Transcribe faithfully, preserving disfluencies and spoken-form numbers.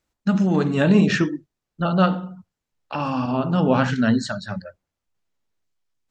那不年龄是那那啊，那我还是难以想象的。